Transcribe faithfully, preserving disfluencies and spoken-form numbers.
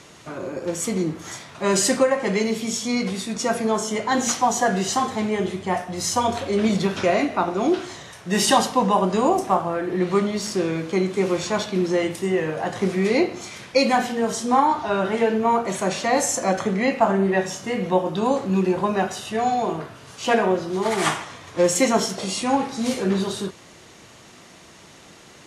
euh, Céline. Euh, ce colloque a bénéficié du soutien financier indispensable du Centre Émile Durkheim, du Centre Émile Durkheim, pardon, de Sciences Po Bordeaux, par euh, le bonus euh, qualité recherche qui nous a été euh, attribué, et d'un financement euh, rayonnement S H S attribué par l'Université de Bordeaux. Nous les remercions euh, chaleureusement, euh, ces institutions qui euh, nous ont soutenus.